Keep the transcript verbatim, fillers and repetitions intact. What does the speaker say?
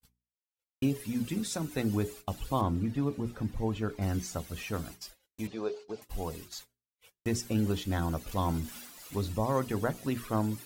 If you do something with aplomb, you do it with composure and self-assurance. You do it with poise. This English noun, aplomb, was borrowed directly from